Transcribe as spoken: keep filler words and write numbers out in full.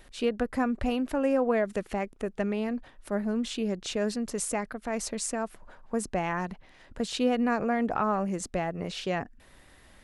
She had become painfully aware of the fact that the man for whom she had chosen to sacrifice herself was bad, but she had not learned all his badness yet.